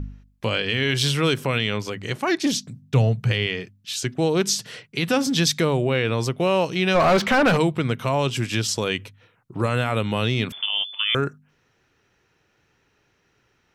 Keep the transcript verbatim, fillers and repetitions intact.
But it was just really funny. I was like, if I just don't pay it, she's like, well, it's it doesn't just go away. And I was like, well, you know, I was kind of hoping the college would just like run out of money and